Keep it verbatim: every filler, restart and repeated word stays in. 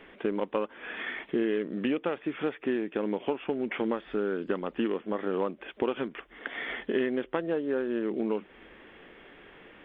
tema para, eh, vi otras cifras que, que a lo mejor son mucho más eh, llamativos, más relevantes. Por ejemplo, en España hay, hay unos